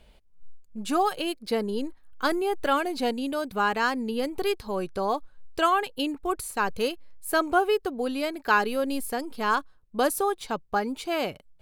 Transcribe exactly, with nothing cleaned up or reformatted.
જો એક જનીન અન્ય ત્રણ જનીનો દ્વારા નિયંત્રિત હોય તો ત્રણ ઇનપુટ્સ સાથે સંભવિત બુલિયન કાર્યોની સંખ્યા બસો છપ્પન છે.